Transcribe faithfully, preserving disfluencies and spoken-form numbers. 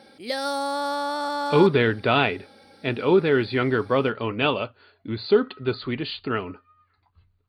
Othere died, and Othere's younger brother Onela usurped the Swedish throne.